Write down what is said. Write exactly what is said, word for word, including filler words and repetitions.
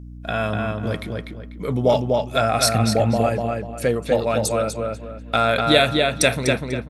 Um, um, like, like, like, what, what, uh, asking uh, asking what my, my favorite plot lines were. were. Uh, uh, yeah, yeah, definitely, definitely.